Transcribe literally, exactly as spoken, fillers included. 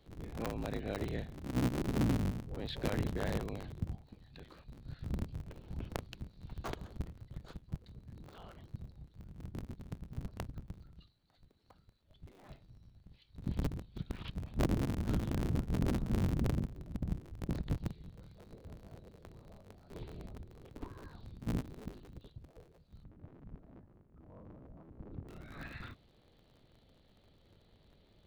वो हमारी गाड़ी है, वो इस गाड़ी पे आए हुए हैं। देखो